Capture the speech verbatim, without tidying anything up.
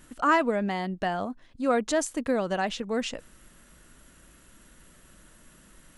If I were a man, Belle, you are just the girl that I should worship.